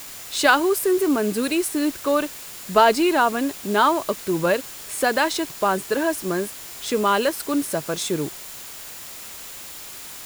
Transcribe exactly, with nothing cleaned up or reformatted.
شاہو سٕنٛزِ منظوٗری سۭتۍ کوٚر باجی راوَن نَو اکتوبر سداہ شتھ پانٛژتٕرہ ہَس منٛز شمالس کُن سفر شروٗع۔